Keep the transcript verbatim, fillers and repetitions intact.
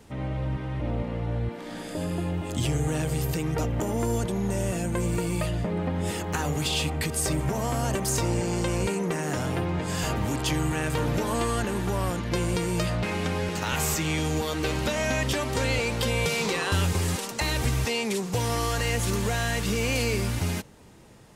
You're everything but ordinary. I wish you could see what I'm seeing now. Would you ever wanna want me? I see you on the verge of breaking out. Everything you want is right here.